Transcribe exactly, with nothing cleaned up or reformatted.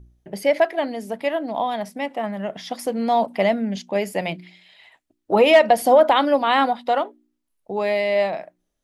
بس هي فاكره من الذاكره انه اه انا سمعت عن الر- الشخص ده انه كلام مش كويس زمان. وهي بس هو تعامله معاها محترم، و